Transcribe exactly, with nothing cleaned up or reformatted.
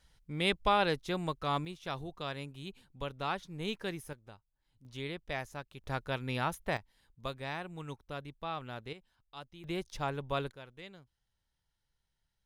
में भारत च मकामी शाहूकारें गी बर्दाश्त नेईं करी सकदा जेह्ड़े पैसा कट्ठा करने आस्तै बगैर मनुक्खता दी भावना दे अति दे छल-बल करदे न।